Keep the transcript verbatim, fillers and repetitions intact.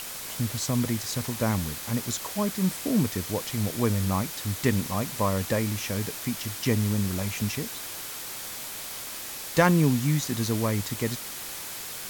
for somebody to settle down with, and it was quite informative watching what women liked and didn't like via a daily show that featured genuine relationships. Daniel used it as a way to get